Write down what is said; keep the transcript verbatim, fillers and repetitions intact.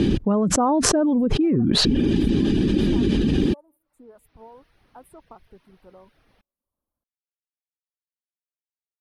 Well, it's all settled with Hughes. Al suo quarto titolo.